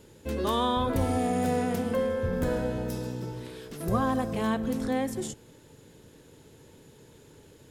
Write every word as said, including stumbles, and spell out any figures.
Voilà qu'après treize jours